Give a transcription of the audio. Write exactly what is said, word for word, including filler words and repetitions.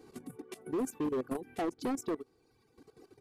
This vehicle has just a